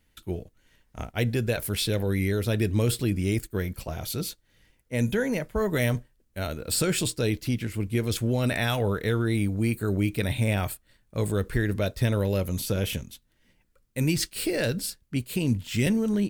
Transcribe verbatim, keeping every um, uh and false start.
school. Uh, I did that for several years. I did mostly the eighth grade classes. And during that program, uh, the social studies teachers would give us one hour every week or week and a half over a period of about ten or eleven sessions. And these kids became genuinely